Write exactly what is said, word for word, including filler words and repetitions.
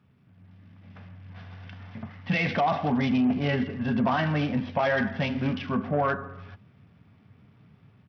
Today's Gospel reading is the divinely inspired Saint Luke's report